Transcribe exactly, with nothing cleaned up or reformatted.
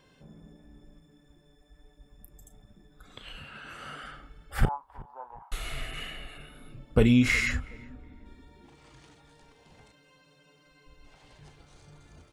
Париж.